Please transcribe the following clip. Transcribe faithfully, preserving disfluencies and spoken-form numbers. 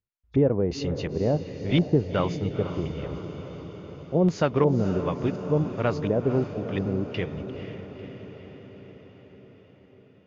первое сентября Витя ждал с нетерпением. Он с огромным любопытством разглядывал купленные учебники.